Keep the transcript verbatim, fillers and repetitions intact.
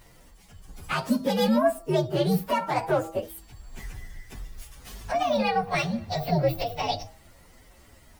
Aquí tenemos la entrevista para todos ustedes. Hola, mi hermano Juan, es un gusto estar aquí.